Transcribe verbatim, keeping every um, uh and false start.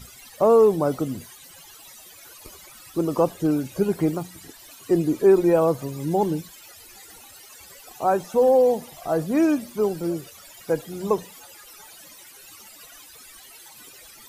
Oh my goodness. When I got to Tirikina in the early hours of the morning, I saw a huge building that looked